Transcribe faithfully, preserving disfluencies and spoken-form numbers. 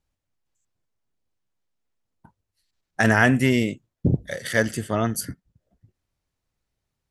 انا عندي خالتي فرنسا.